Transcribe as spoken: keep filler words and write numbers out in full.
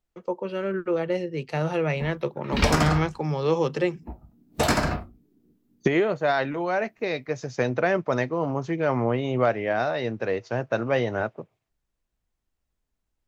tampoco son los lugares dedicados al vallenato, conozco nada más como dos o tres. Sí, o sea, hay lugares que, que se centran en poner como música muy variada y entre esas está el vallenato.